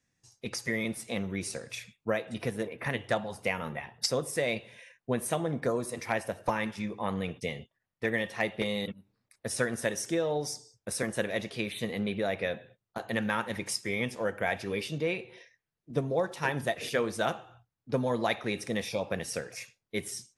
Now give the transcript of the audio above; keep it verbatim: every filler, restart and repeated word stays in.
experience and research, right? Because it, it kind of doubles down on that. So let's say when someone goes and tries to find you on LinkedIn, they're going to type in a certain set of skills, a certain set of education, and maybe like a an amount of experience or a graduation date. The more times that shows up, the more likely it's going to show up in a search. It's